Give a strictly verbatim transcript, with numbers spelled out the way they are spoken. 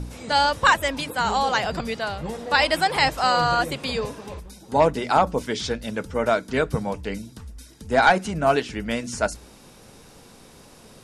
The parts and bits are all like a computer, but it doesn't have a C P U. While they are proficient in the product they're promoting, their I T knowledge remains suspect.